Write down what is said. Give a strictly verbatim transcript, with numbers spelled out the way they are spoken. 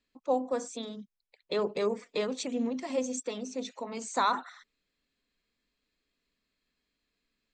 Um pouco assim, eu, eu, eu tive muita resistência de começar